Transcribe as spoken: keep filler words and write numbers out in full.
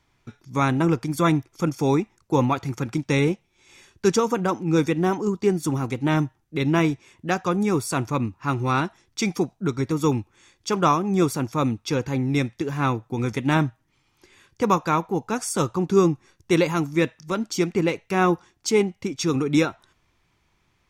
và năng lực kinh doanh, phân phối của mọi thành phần kinh tế. Từ chỗ vận động người Việt Nam ưu tiên dùng hàng Việt Nam, đến nay đã có nhiều sản phẩm, hàng hóa chinh phục được người tiêu dùng, trong đó nhiều sản phẩm trở thành niềm tự hào của người Việt Nam. Theo báo cáo của các sở công thương, tỷ lệ hàng Việt vẫn chiếm tỷ lệ cao trên thị trường nội địa.